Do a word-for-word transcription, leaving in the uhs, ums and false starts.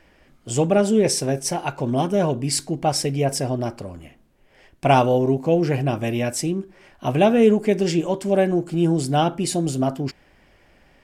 Zobrazuje svätca ako mladého biskupa sediaceho na tróne. Pravou rukou žehná veriacim a v ľavej ruke drží otvorenú knihu s nápisom z Matúša.